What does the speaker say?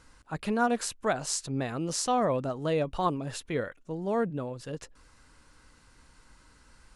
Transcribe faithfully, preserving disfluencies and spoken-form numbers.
I cannot express to man the sorrow that lay upon my spirit. The Lord knows it.